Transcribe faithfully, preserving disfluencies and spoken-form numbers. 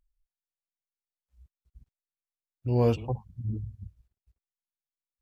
Ouais, je pense.